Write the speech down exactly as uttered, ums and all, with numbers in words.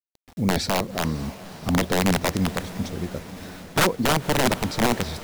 un ésser amb, amb molta dignitat i molta responsabilitat. Però hi ha un corrent de pensament que s'està